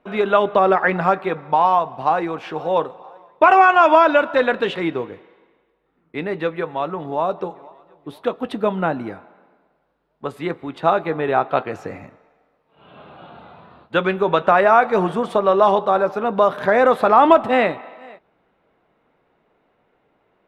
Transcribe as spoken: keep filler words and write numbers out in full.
रज़ियल्लाहु ताला अन्हा के बाप, भाई और शोहर परवाना वहां लड़ते लड़ते शहीद हो गए। इन्हें जब ये मालूम हुआ तो उसका कुछ गम ना लिया, बस ये पूछा कि मेरे आका कैसे हैं। जब इनको बताया कि हुजूर सल्लल्लाहु अलैहि वसल्लम बखैर और सलामत हैं,